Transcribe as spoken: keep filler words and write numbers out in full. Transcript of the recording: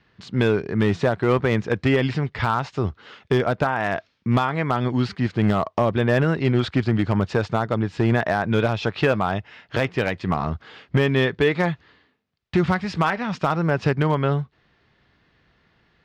med, med især girlbands, at det er ligesom castet, øh, og der er mange, mange udskiftninger, og blandt andet en udskiftning, vi kommer til at snakke om lidt senere, er noget, der har chokeret mig rigtig, rigtig meget. Men øh, Becca, det er jo faktisk mig, der har startet med at tage et nummer med.